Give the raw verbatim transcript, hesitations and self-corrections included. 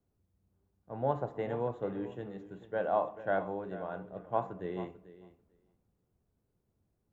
A more sustainable solution is to spread out travel demand across the day.